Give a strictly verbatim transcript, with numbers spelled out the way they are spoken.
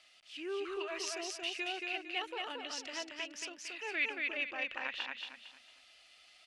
You who are so pure can never understand being so carried away by passion.